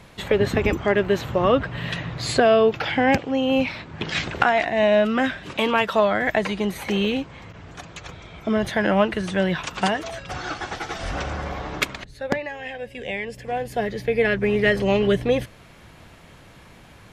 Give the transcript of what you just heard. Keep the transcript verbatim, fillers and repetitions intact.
For the second part of this vlog. So currently I am in my car, as you can see. I'm gonna turn it on because it's really hot. So right now I have a few errands to run, so I just figured I'd bring you guys along with me.